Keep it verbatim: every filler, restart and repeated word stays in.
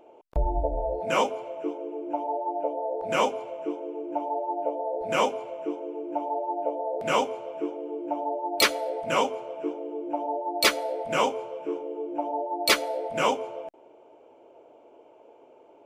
Nope. Nope. Nope. Nope. Nope. Nope. Nope.